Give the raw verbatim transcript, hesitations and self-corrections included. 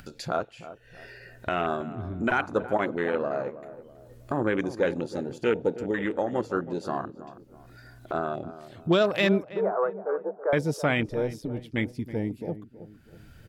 a touch. Um, not to the point where you're like, oh, maybe this guy's misunderstood, but to where you almost are disarmed. Um, well, and, and as a scientist, which makes you think,